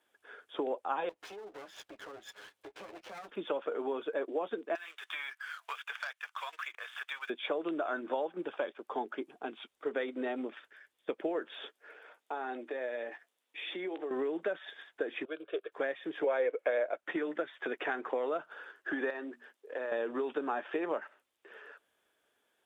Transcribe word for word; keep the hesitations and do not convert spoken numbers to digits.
So I appeal this because the technicalities of it was it wasn't anything to do with defective concrete. It's to do with the children that are involved in defective concrete and providing them with supports. And uh, she overruled this, that she wouldn't take the question, so I uh, appealed this to the Can Corla, who then uh, ruled in my favour.